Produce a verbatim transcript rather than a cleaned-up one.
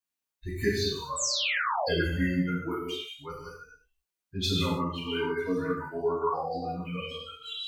to kiss the rock and have been whipped with it. It's an omens way of clearing for all injustice.